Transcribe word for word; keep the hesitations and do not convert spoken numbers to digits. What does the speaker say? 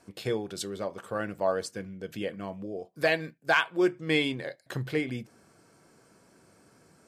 killed as a result of the coronavirus than the Vietnam War, then that would mean completely